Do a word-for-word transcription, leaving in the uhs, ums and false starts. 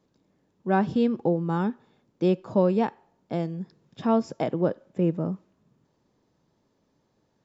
Rahim Omar Tay Koh Yat and Charles Edward Faber